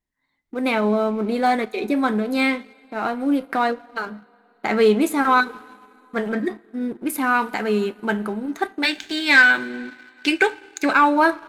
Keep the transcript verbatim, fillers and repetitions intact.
Bữa nào ờ, mình đi lên là chỉ cho mình nữa nha. Trời ơi muốn đi coi quá à. Tại vì biết sao không? Mình mình thích ừ, biết sao không? Tại vì mình cũng thích mấy cái um, kiến trúc châu Âu á.